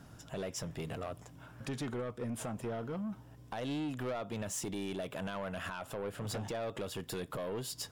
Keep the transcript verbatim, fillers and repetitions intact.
I like San Pedro a lot. Did you grow up in Santiago? I grew up in a city like an hour and a half away from Santiago, closer to the coast.